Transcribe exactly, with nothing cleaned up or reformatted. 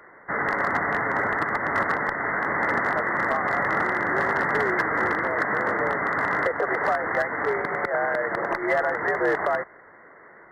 Yankee, uh, Sierra Zulu five.